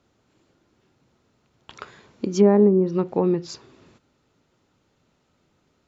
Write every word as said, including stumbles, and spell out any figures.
идеальный незнакомец